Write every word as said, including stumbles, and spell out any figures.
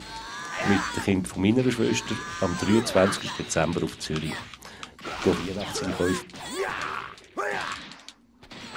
mit den Kindern von meiner Schwester am dreiundzwanzigsten Dezember auf Zürich. Go Weihnachtseinkäufe.